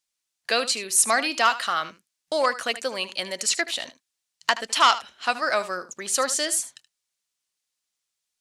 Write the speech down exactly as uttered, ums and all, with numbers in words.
Go to smarty dot com or click the link in the description. At the top, hover over Resources,